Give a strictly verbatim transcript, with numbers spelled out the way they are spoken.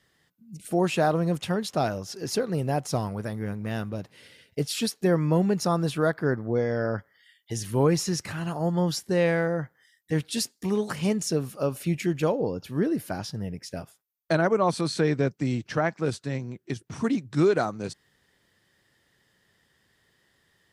foreshadowing of Turnstiles, certainly in that song with Angry Young Man. But it's just there are moments on this record where his voice is kind of almost there. There's just little hints of, of future Joel. It's really fascinating stuff. And I would also say that the track listing is pretty good on this.